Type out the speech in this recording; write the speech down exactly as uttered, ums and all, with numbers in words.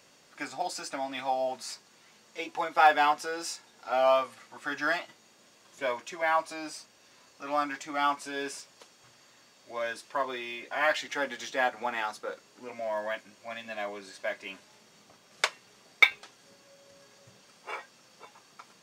because the whole system only holds eight point five ounces of refrigerant. So two ounces, a little under two ounces was probably, I actually tried to just add one ounce, but a little more went, went in than I was expecting.